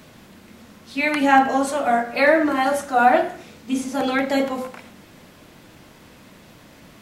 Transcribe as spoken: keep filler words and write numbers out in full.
Here we have also our Air Miles card. This is another type of